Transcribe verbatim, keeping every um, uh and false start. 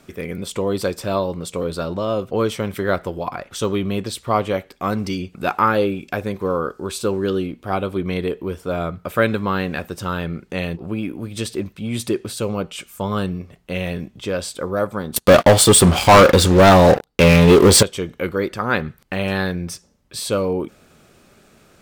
And the stories I tell and the stories I love, always trying to figure out the why. So we made this project Undie that I I think we're we're still really proud of. We made it with um, a friend of mine at the time, and we we just infused it with so much fun and just irreverence, but also some heart as well. And it was such a, a great time. And so